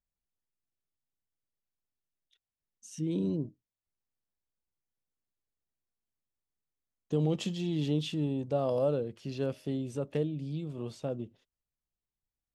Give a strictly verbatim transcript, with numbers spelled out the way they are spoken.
Sim, tem um monte de gente da hora que já fez até livro, sabe?